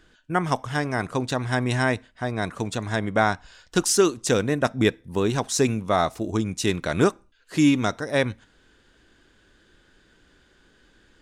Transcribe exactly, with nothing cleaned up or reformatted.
Năm học hai nghìn không trăm hai mươi hai hai nghìn không trăm hai mươi ba thực sự trở nên đặc biệt với học sinh và phụ huynh trên cả nước khi mà các em